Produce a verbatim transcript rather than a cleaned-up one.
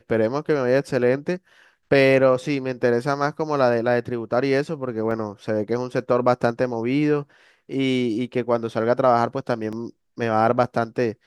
esperemos que me vaya excelente. Pero sí, me interesa más como la de la de tributar y eso, porque bueno, se ve que es un sector bastante movido y, y que cuando salga a trabajar, pues también me va a dar bastante